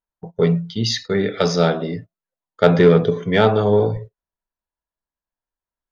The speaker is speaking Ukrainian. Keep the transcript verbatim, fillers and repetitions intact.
понтійської Азалії, кадила духмяного